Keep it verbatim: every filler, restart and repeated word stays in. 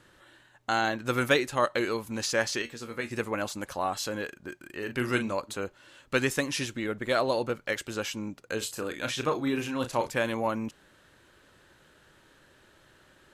And they've invited her out of necessity because they've invited everyone else in the class, and it, it'd be rude not to. But they think she's weird. We get a little bit of exposition as to, like, she's a bit weird, she doesn't really talk to anyone.